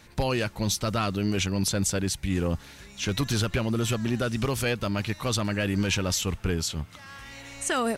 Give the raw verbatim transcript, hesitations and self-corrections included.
poi ha constatato invece con Senza Respiro? Cioè tutti sappiamo delle sue abilità di profeta, ma che cosa magari invece l'ha sorpreso? So